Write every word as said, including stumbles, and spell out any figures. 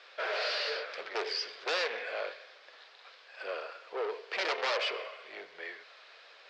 Because then, uh, uh, well, Peter Marshall, you may